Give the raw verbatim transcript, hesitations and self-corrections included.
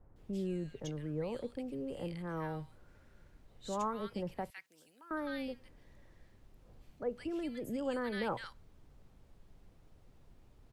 huge and real it can be, and how strong it can affect the human mind. Like humans that you and I know.